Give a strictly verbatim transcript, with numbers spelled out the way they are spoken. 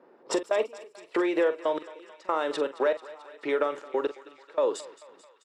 Since nineteen sixty-three, there have been only eight times when red appeared on Florida's coast.